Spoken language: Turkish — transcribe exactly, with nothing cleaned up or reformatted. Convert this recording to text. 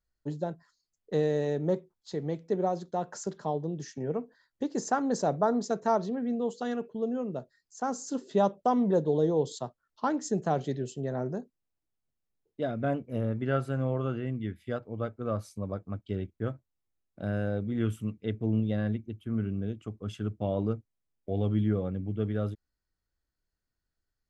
O yüzden e, Mac, şey, Mac'te birazcık daha kısır kaldığını düşünüyorum. Peki sen mesela, ben mesela tercihimi Windows'tan yana kullanıyorum da sen sırf fiyattan bile dolayı olsa hangisini tercih ediyorsun genelde? Ya ben e, biraz hani orada dediğim gibi fiyat odaklı da aslında bakmak gerekiyor. E, biliyorsun Apple'ın genellikle tüm ürünleri çok aşırı pahalı olabiliyor. Hani bu da biraz